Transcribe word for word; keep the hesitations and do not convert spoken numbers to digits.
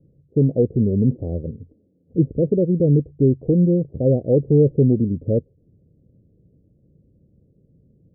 zum autonomen Fahren. Ich spreche darüber mit Dirk Kunde, freier Autor für Mobilität.